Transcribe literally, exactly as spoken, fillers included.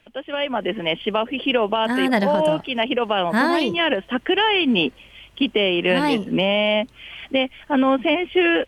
私は今ですね、芝生広場という大きな広場の隣にある桜園に来ているんですね。はい、で、あの先週